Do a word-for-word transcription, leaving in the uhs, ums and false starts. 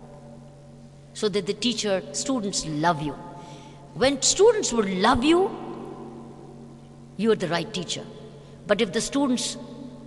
so that the teacher, students love you. When students would love you, you are the right teacher. But if the students